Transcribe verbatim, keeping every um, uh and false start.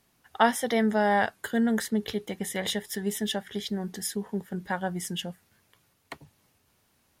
Außerdem war er Gründungsmitglied der Gesellschaft zur wissenschaftlichen Untersuchung von Parawissenschaften.